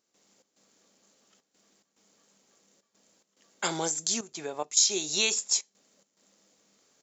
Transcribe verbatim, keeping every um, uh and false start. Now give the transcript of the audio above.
а мозги у тебя вообще есть